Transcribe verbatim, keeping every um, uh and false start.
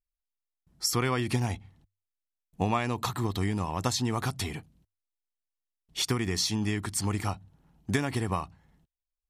それはいけない。お前の覚悟というのは私に分かっている。一人で死んでゆくつもりか、でなければ、